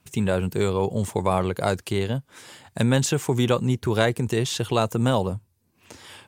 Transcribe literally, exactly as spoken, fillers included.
tienduizend euro onvoorwaardelijk uitkeren en mensen voor wie dat niet toereikend is zich laten melden.